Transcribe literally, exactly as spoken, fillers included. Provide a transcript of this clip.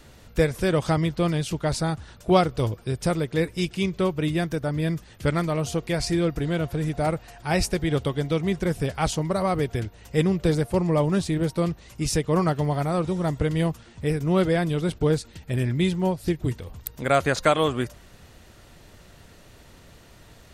Tercero, Hamilton en su casa. Cuarto, Charles Leclerc. Y quinto, brillante también, Fernando Alonso, que ha sido el primero en felicitar a este piloto que en dos mil trece asombraba a Vettel en un test de Fórmula uno en Silverstone y se corona como ganador de un gran premio eh, nueve años después en el mismo circuito. Gracias, Carlos.